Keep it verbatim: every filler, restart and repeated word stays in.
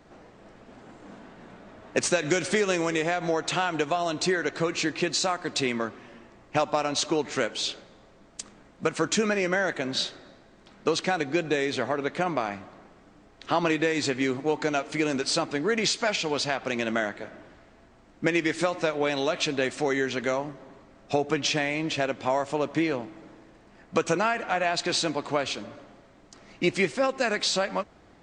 It's that good feeling when you have more time to volunteer to coach your kid's soccer team or help out on school trips. But for too many Americans, those kind of good days are harder to come by. How many days have you woken up feeling that something really special was happening in America? Many of you felt that way on Election Day four years ago. Hope and change had a powerful appeal. But tonight, I'd ask a simple question. If you felt that excitement